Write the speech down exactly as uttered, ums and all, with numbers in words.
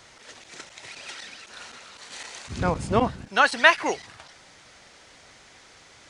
No, it's not. No, it's a mackerel.